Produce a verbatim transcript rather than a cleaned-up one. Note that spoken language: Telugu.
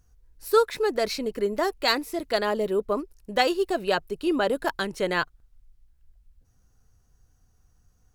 సూక్ష్మదర్శిని క్రింద క్యాన్సర్ కణాల రూపం దైహిక వ్యాప్తికి మరొక అంచనా.